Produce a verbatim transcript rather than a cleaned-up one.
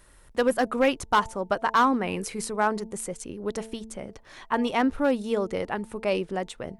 There was a great battle, but the Almains who surrounded the city were defeated, and the emperor yielded and forgave Llywelyn.